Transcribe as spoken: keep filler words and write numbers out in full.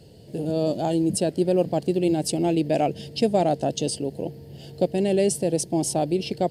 a inițiativelor Partidului Național Liberal. Ce va arăta acest lucru? Că P N L este responsabil și că